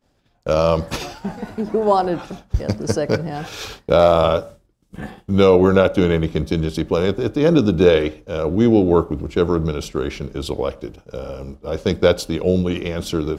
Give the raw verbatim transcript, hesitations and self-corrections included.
Um, you wanted to get the second half. Uh, no, we're not doing any contingency planning. At the, at the end of the day, uh, we will work with whichever administration is elected. Um, I think that's the only answer that